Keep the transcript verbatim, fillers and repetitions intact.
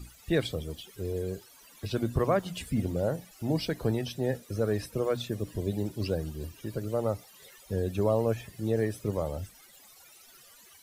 Pierwsza rzecz. Żeby prowadzić firmę, muszę koniecznie zarejestrować się w odpowiednim urzędzie, czyli tak zwana działalność nierejestrowana.